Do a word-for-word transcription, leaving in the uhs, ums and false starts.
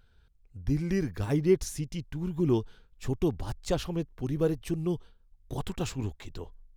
দিল্লির guided city ট্যুরগুলো ছোট বাচ্চা সমেত পরিবারের জন্য কতটা সুরক্ষিত?